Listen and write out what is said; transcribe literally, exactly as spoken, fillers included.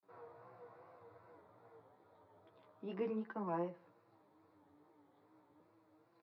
игорь николаев